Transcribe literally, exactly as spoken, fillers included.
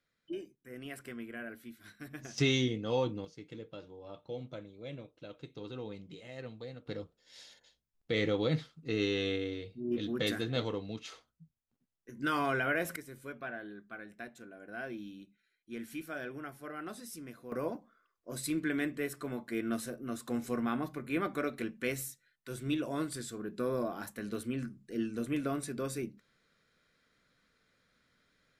y tenías que emigrar al FIFA. Sí, no, no sé qué le pasó a Company. Bueno, claro que todos se lo vendieron, bueno, pero, pero bueno, eh, Y el PES pucha. desmejoró mucho. No, la verdad es que se fue para el, para el tacho, la verdad, y, y el FIFA de alguna forma, no sé si mejoró o simplemente es como que nos, nos conformamos, porque yo me acuerdo que el PES dos mil once, sobre todo hasta el dos mil, el dos mil once, doce